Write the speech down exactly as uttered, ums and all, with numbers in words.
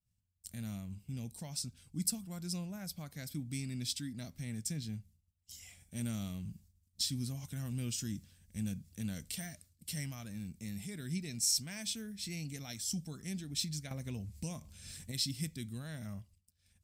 And, um, you know, crossing, we talked about this on the last podcast, people being in the street, not paying attention. Yeah. And um, she was walking out on Middle Street, and a, and a cat came out and, and hit her. He didn't smash her. She didn't get, like, super injured, but she just got, like, a little bump. And she hit the ground.